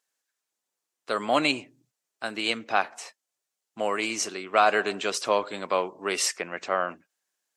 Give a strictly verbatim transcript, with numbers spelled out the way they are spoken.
their money and the impact more easily, rather than just talking about risk and return.